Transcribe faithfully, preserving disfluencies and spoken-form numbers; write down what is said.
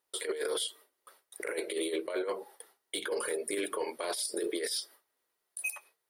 quevedos, requerí el palo y con gentil compás de pies